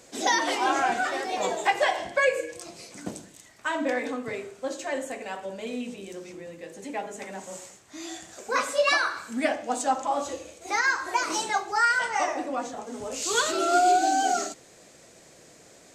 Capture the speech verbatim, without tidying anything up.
Alright, that's it. Freeze! I'm very hungry. Let's try the second apple. Maybe it'll be really good. So take out the second apple. Wash it off. We gotta wash it off, polish it. No, not in the water. Oh, we can wash it off in the water.